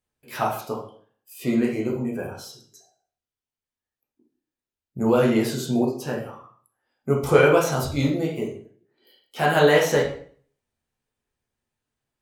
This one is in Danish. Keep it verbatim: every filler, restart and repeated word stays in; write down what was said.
kræfter fylde hele universet. Nu er Jesus modtager. Nu prøves hans ydmyghed. Kan han lade sig